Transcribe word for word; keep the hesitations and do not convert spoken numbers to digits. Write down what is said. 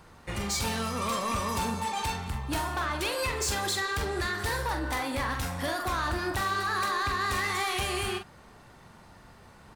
绣，要把鸳鸯绣上那合欢带呀，合欢带。